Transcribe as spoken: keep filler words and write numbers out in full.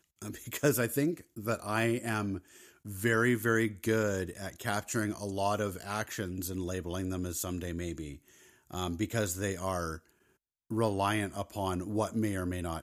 because I think that I am very, very good at capturing a lot of actions and labeling them as someday maybe, um, because they are reliant upon what may or may not